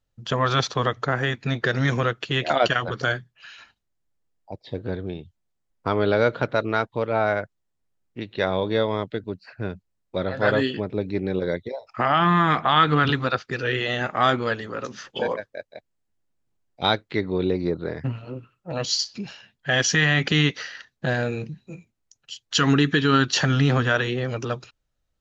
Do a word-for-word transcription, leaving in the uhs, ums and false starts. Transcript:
जबरदस्त हो रखा है, इतनी गर्मी हो रखी है क्या कि बात क्या कर रहे हैं? बताएं। अच्छा, गर्मी। हमें लगा खतरनाक हो रहा है कि क्या हो गया वहां पे कुछ बर्फ अरे, बर्फ मतलब गिरने लगा क्या? हाँ, आग वाली बर्फ गिर रही है, आग वाली बर्फ। और आग के गोले गिर रहे हैं। हम्म, उस- ऐसे है कि अ, चमड़ी पे जो है छलनी हो जा रही है, मतलब